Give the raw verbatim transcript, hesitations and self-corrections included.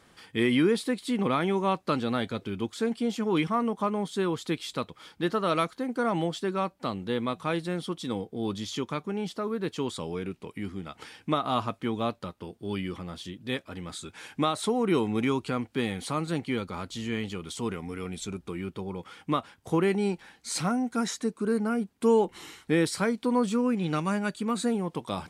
えー、優越的地位の乱用があったんじゃないかという独占禁止法違反の可能性を指摘したと。でただ楽天から申し出があったんで、まあ、改善措置の実施を確認した上で調査を終えるというふうな、まあ、発表があったという話であります。まあ、送料無料キャンペーンさんぜんきゅうひゃくはちじゅうえん以上で送料無料にするというところ、まあ、これに参加してくれないと、えー、サイトの上位に名前が来ませんよとか